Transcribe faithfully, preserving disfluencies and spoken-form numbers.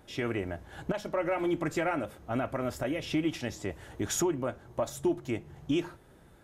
время. Наша программа не про тиранов, она про настоящие личности, их судьбы, поступки, их